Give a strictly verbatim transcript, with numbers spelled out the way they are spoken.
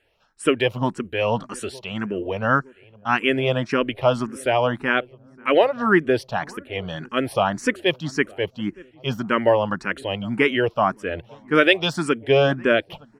so difficult to build a sustainable winner uh, in the N H L because of the salary cap. I wanted to read this text that came in, unsigned. six fifty, six fifty is the Dunbar Lumber text line. You can get your thoughts in, because I think this is a good uh,